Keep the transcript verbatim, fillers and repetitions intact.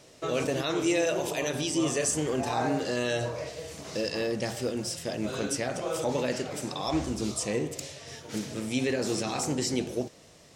Und dann haben wir auf einer Wiese gesessen und haben äh, äh, dafür uns für ein Konzert vorbereitet auf dem Abend in so einem Zelt. Und wie wir da so saßen, ein bisschen geprobt,